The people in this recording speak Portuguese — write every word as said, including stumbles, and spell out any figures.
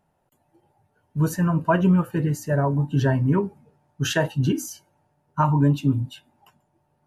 "Você não pode me oferecer algo que já é meu?" o chefe disse? arrogantemente.